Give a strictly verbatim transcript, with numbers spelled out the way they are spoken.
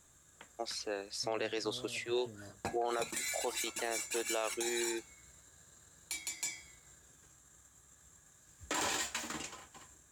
sans les réseaux ouais, sociaux, où on a pu profiter un peu de la rue.